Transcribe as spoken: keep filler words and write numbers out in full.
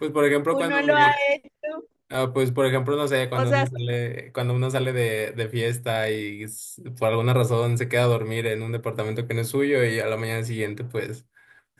Pues por ejemplo, cuando Uno lo ha hecho. ah, pues por ejemplo, no sé, O cuando uno sea, sale, cuando uno sale de, de fiesta y s- por alguna razón se queda a dormir en un departamento que no es suyo y a la mañana siguiente, pues